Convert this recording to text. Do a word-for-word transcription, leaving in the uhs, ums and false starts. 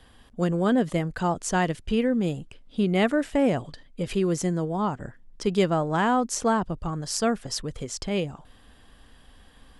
When one of them caught sight of Peter Mink, he never failed, if he was in the water, to give a loud slap upon the surface with his tail.